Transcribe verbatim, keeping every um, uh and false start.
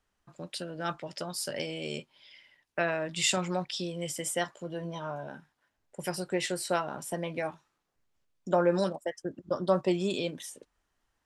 compte de l'importance et heu, du changement qui est nécessaire pour devenir, heu, pour faire en sorte que les choses soient s'améliorent. Dans le monde en fait, dans dans le pays et